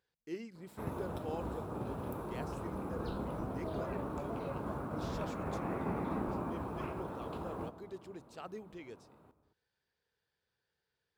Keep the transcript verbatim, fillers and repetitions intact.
এই রিফিলটার পর যখন নতুন গ্যাস সিলিন্ডারের বিল দেখলাম, আমার বিশ্বাস হচ্ছিল না। শুনে মনে হলো গামলা রকেটে চড়ে চাঁদে উঠে গেছে।